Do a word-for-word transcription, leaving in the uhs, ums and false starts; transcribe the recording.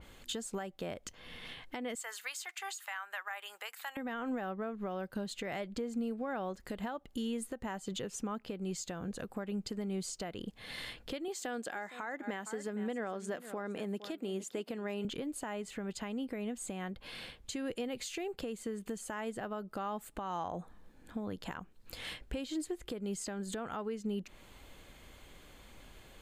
just like it. And it says, researchers found that riding Big Thunder Mountain Railroad roller coaster at Disney World could help ease the passage of small kidney stones, according to the new study. Kidney stones are hard masses of minerals that form in the kidneys. They can range in size from a tiny grain of sand to, in extreme cases, the size of a golf ball. Holy cow. Patients with kidney stones don't always need